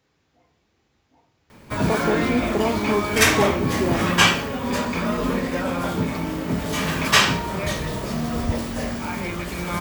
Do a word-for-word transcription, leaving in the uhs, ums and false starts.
Покажи красную цветку.